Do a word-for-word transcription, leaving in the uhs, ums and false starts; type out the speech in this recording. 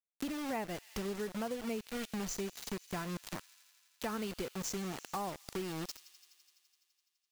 Peter Rabbit delivered Mother Nature's message to Johnny Chuck. Johnny didn't seem at all pleased.